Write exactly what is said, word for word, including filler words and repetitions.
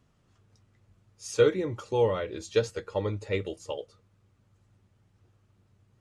Sodium chloride is just the common table salt.